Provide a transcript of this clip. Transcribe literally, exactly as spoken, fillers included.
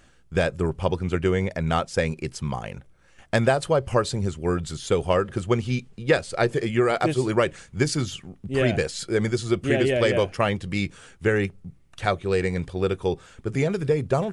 that the Republicans are doing and not saying it's mine. And that's why parsing his words is so hard, because when he, yes, I th- you're absolutely right. This is yeah. Priebus. I mean, this is a Priebus yeah, yeah, playbook yeah. trying to be very calculating and political. But at the end of the day, Donald